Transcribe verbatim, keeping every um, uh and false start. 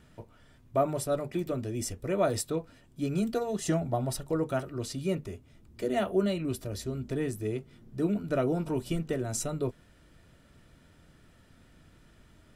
Vamos a dar un clic donde dice prueba esto y en introducción vamos a colocar lo siguiente. Crea una ilustración tres D de un dragón rugiente lanzando